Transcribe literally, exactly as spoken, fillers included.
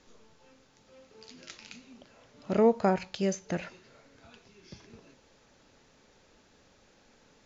рок оркестр